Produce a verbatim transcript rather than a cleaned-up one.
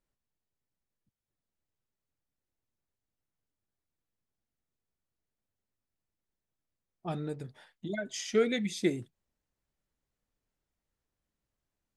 Anladım. Ya şöyle bir şey.